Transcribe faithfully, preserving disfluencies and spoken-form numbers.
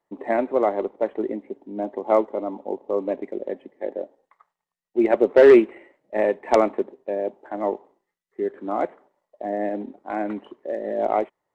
In Townsville, I have a special interest in mental health, and I'm also a medical educator. We have a very uh, talented uh, panel here tonight, um, and uh, I